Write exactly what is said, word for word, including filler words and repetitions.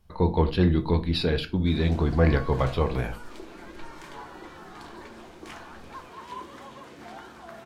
Europako Kontseiluko Giza Eskubideen Goi Mailako Batzordea.